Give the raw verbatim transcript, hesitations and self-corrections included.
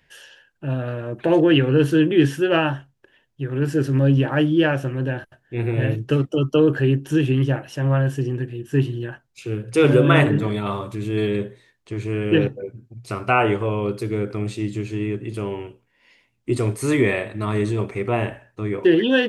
呃，包括有的是律师啦，有的是什么牙医啊什么的，呃，嗯哼，都都都可以咨询一下相关的事情，都可以咨询一下。是这个人脉很重呃，要啊，就是就是对长大以后，这个东西就是一一种一种资源，然后也是一种陪伴，都有。对，因为